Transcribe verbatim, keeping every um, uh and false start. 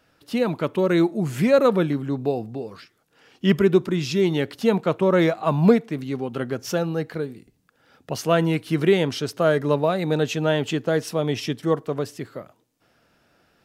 тем, которые уверовали в любовь Божью, и предупреждение к тем, которые омыты в Его драгоценной крови. Послание к евреям, шестая глава, и мы начинаем читать с вами с четвертого стиха.